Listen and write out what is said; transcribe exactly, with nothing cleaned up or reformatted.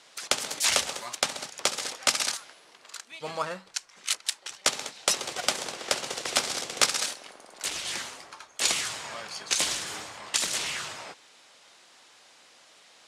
One more here.